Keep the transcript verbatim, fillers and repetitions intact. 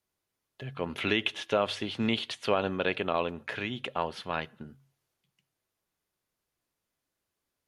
Der Konflikt darf sich nicht zu einem regionalen Krieg ausweiten.